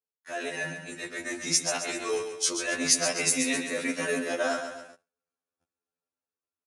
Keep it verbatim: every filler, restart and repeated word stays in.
Kalean, independentista edo soberanista ez diren herritarrengana.